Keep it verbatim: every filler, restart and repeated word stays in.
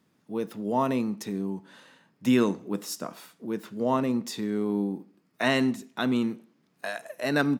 with wanting to deal with stuff, with wanting to, and I mean, uh, and I'm